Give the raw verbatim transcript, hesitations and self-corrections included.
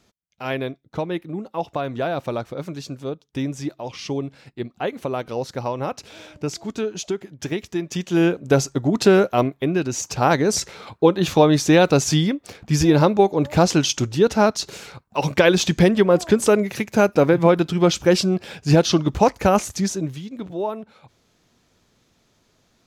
einen Comic nun auch beim Jaja Verlag veröffentlichen wird, den sie auch schon im Eigenverlag rausgehauen hat. Das gute Stück trägt den Titel Das Gute am Ende des Tages und ich freue mich sehr, dass sie, die sie in Hamburg und Kassel studiert hat, auch ein geiles Stipendium als Künstlerin gekriegt hat, da werden wir heute drüber sprechen. Sie hat schon gepodcastet, sie ist in Wien geboren.